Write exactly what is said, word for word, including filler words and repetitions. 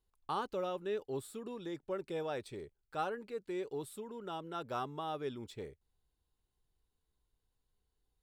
આ તળાવને ઓસ્સુડુ લેક પણ કહેવાય છે કારણ કે તે ઓસ્સુડુ નામના ગામમાં આવેલું છે.